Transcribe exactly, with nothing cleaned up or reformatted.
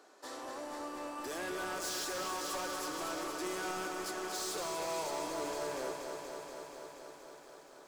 دل از شرافت مردیت صاحب